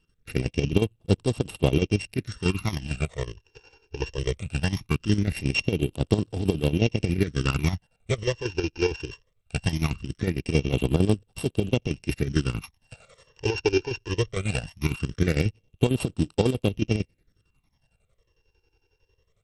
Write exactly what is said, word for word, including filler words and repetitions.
Σε ένα κέντρο, εκτός από τις τουαλέτες και τις χώρες αναμονής των χώρων. Η Ομοσπονδιακή Κυβέρνηση προτείνει να συνεισφέρει εκατόν ογδόντα εννέα εκατομμύρια δολάρια για διάφορες βελτιώσεις και θέλει να οθεί πιο λιτρό εργαζομένων σε κέντρα παιδικής φροντίδας. Ο Ομοσπονδιακός Υπουργός Παιδείας, Τζέισον Κλέι, τόνισε ότι όλα τα επίπεδα